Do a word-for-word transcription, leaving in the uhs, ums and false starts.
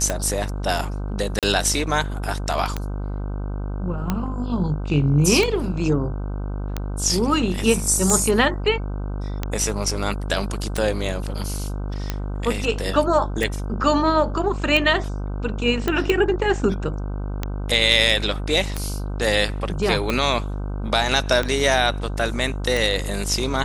deslizarse hasta desde la cima hasta abajo. ¡Wow! ¡Qué nervio! Sí, Uy, ¿y es emocionante? Es emocionante, da un poquito de miedo, pero Porque, este, ¿cómo, le- cómo, cómo frenas? Porque eso es lo que de repente da susto. eh, los pies, de- porque Ya, uno va en la tablilla totalmente encima